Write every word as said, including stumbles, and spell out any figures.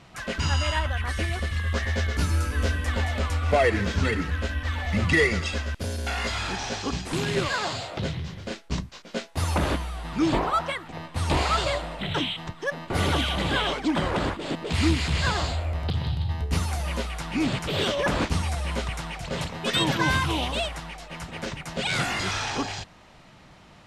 Fighting ready. Engage.